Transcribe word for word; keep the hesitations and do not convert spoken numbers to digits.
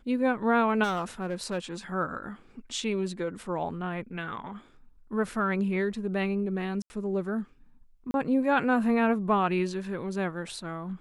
You got row enough out of such as her. She was good for all night now. Referring here to the banging demands for the liver. But you got nothing out of bodies if it was ever so.